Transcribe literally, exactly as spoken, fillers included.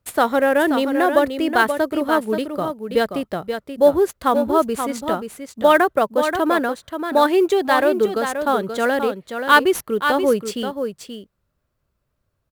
ସହରର ନିମ୍ନବର୍ତ୍ତୀ ବାସଗୃହଗୁଡ଼ିକ ବ୍ୟତୀତ ବହୁ ସ୍ତମ୍ଭ ବିଶିଷ୍ଟ ବଡ଼ ପ୍ରକୋଷ୍ଠମାନ ମହେଞ୍ଜୋଦାରୋ ଦୁର୍ଗସ୍ଥ ଅଞ୍ଚଳରେ ଆବିଷ୍କୃତ ହୋଇଛି।